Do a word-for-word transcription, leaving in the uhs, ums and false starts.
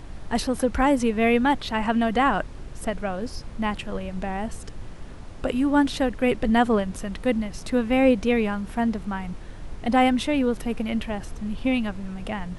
"I shall surprise you very much, I have no doubt," said Rose, naturally embarrassed. "But you once showed great benevolence and goodness to a very dear young friend of mine, and I am sure you will take an interest in hearing of him again."